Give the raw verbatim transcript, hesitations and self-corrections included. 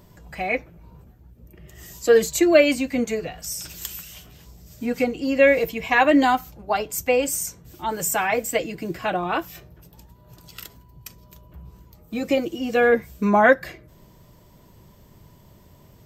okay? So there's two ways you can do this. You can either, if you have enough white space on the sides that you can cut off, you can either mark